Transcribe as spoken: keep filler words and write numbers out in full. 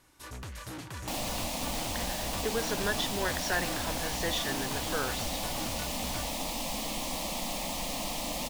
It was a much more exciting composition than the first.